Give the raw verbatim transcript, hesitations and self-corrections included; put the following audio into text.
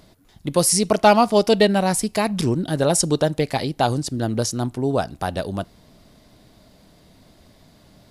Di posisi pertama, foto dan narasi Kadrun adalah sebutan P K I tahun sembilan belas enam puluhan pada umat